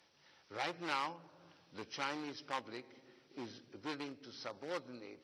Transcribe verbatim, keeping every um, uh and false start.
Right now, the Chinese public is willing to subordinate